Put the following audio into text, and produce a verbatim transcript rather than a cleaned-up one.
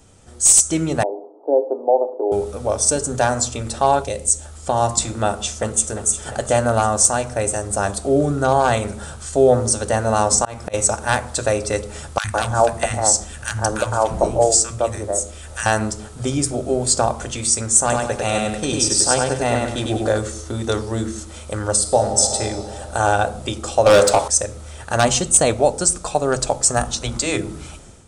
stimulate certain molecules, well, certain downstream targets far too much. For instance, adenylyl cyclase enzymes. All nine forms of adenylyl cyclase are activated by alpha S and alpha O subunits. And these will all start producing cyclic A M P. So cyclic A M P will go through the roof in response to uh, the cholera toxin. And I should say, what does the cholera toxin actually do?